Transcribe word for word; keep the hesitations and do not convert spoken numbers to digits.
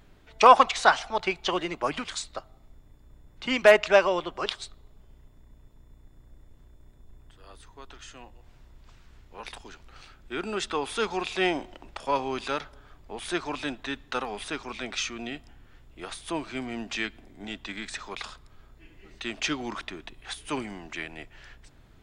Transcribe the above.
Жохон ч гэсэн алхмууд хийж байгаа бол энийг болиулах хэрэгтэй. Тийм байдал байгаа бол болох хэрэгтэй. За Сүхбаатар гишүүн оролцохгүй шүү. Ер нь өштэй улсын их хурлын тухай хуулиар улсын их хурлын дэд дарга улсын их хурлын гишүүний ёс зүйн хэм хэмжээний дэгийг сахиулах тийм чиг үүрэгтэй байдаг. Ёс зүйн хэм хэмжээний